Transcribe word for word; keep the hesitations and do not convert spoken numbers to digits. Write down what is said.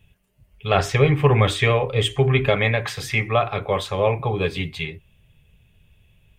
La seva informació és públicament accessible a qualsevol que ho desitgi.